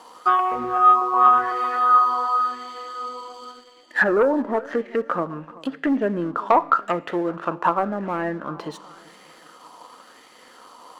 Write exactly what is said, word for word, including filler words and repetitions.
Hallo und herzlich willkommen. Ich bin Janine Krock, Autorin von Paranormalen und Historischen